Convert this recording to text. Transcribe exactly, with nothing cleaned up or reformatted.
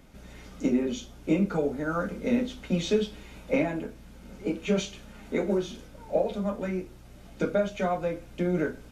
It is incoherent in its pieces, and it just, it was ultimately the best job they do to